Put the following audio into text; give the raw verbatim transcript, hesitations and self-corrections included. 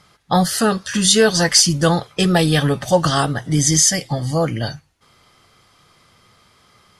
Enfin, plusieurs accidents émaillèrent le programme des essais en vol.